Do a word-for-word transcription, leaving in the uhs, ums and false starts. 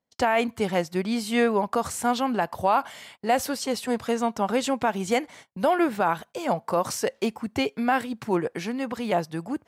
Stein, Thérèse de Lisieux ou encore Saint-Jean-de-la-Croix. L'association est présente en région parisienne, dans le Var et en Corse. Écoutez Marie-Paule Genebrias de Goutte,